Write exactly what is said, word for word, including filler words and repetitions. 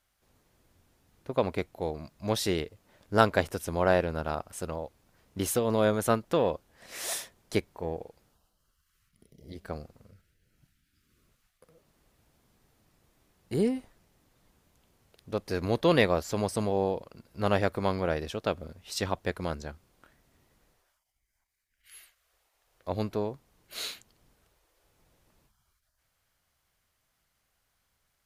とかも結構、もしなんか一つもらえるなら、その理想のお嫁さんと結構いいかも。え、だって元値がそもそもななひゃくまんぐらいでしょ多分。なな、はっぴゃくまんじゃん。あ、本当？